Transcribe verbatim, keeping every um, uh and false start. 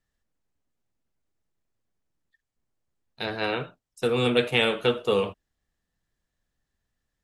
Aham. Você não lembra quem é o cantor?